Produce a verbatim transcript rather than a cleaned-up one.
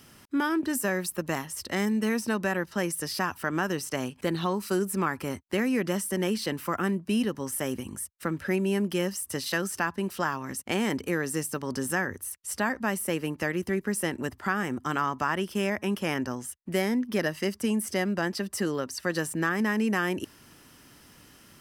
Mom deserves the best, and there's no better place to shop for Mother's Day than Whole Foods Market. They're your destination for unbeatable savings, from premium gifts to show-stopping flowers and irresistible desserts. Start by saving thirty-three percent with Prime on all body care and candles. Then get a fifteen-stem bunch of tulips for just nine ninety-nine.